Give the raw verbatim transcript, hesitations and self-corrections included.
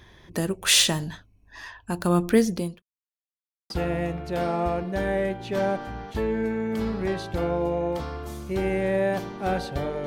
Darukushana akaba president Sent our nature to restore, hear us.